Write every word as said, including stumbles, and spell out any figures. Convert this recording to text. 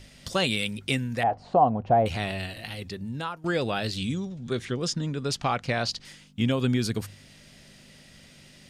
playing in that song, which I had, I did not realize. You, if you're listening to this podcast, you know the music of